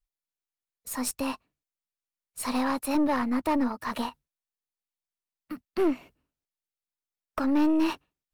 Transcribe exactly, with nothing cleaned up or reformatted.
そして、それは全部あなたのおかげ。うん。ごめんね、